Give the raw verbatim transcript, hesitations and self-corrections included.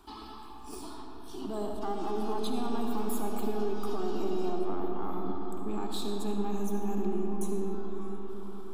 But um, I was watching it on my phone, so I couldn't record any of our um, reactions, and my husband had to leave to